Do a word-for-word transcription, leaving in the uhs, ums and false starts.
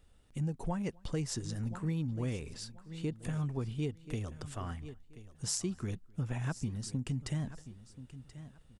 In the quiet places and the green ways, he had found what he had failed to find, the secret of happiness and content.